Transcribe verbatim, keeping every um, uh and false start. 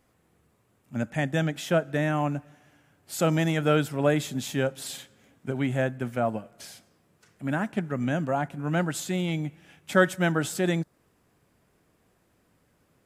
And the pandemic shut down so many of those relationships that we had developed. I mean, I can remember, I can remember seeing church members sitting